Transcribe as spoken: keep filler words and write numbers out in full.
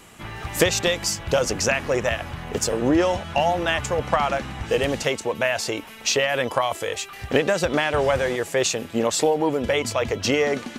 Fish Sticks does exactly that. It's a real, all-natural product that imitates what bass eat, shad and crawfish. And it doesn't matter whether you're fishing, you know, slow-moving baits like a jig,